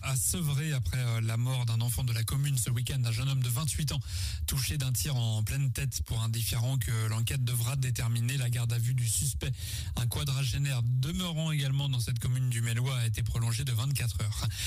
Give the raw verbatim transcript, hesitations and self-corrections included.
À Sevré, après la mort d'un enfant de la commune ce week-end, un jeune homme de vingt-huit ans touché d'un tir en pleine tête pour indifférent que l'enquête devra déterminer. La garde à vue du suspect, un quadragénaire demeurant également dans cette commune du Mélois, a été prolongée de vingt-quatre heures.